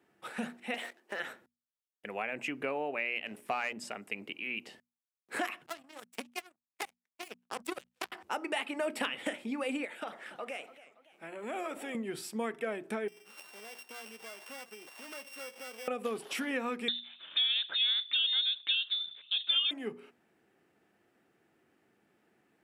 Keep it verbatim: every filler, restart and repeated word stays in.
And why don't you go away and find something to eat? Ha! Oh, you want to take it? Hey, hey, I'll do it. I'll be back in no time. You wait here. Okay. And another thing, you smart guy type. The next time you buy coffee, you make sure it's not one of those tree-hugging... you...